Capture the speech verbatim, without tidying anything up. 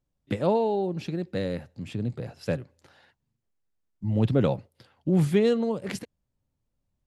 Pe- Oh, não chega nem perto, não chega nem perto, sério. Muito melhor. O Venom, é que